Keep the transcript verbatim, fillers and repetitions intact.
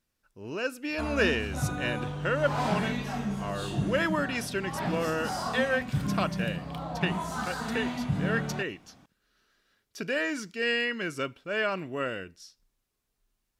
Lesbian Liz and her opponent are wayward Eastern explorer Eric Tate. Tate. Tate. Eric Tate. Today's game is a play on words.